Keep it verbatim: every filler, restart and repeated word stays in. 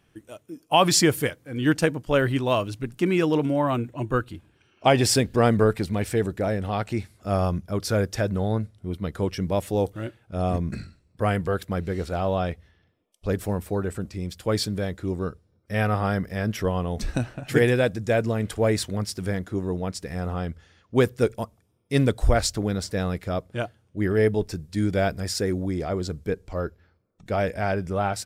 uh, obviously a fit and your type of player he loves. But give me a little more on on Berkey. I just think Brian Burke is my favorite guy in hockey, um, outside of Ted Nolan, who was my coach in Buffalo. Right. Um, Brian Burke's my biggest ally. Played for him four different teams, twice in Vancouver, Anaheim, and Toronto. Traded at the deadline twice, once to Vancouver, once to Anaheim, with the uh, in the quest to win a Stanley Cup. Yeah. We were able to do that, and I say we. I was a bit part. Guy added last